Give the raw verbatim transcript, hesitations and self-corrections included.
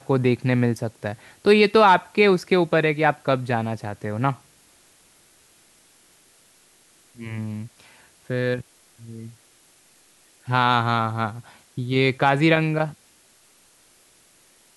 को देखने मिल सकता है। तो ये तो आपके उसके ऊपर है कि आप कब जाना चाहते हो ना। हम्म। फिर हाँ हाँ हाँ, ये काजीरंगा।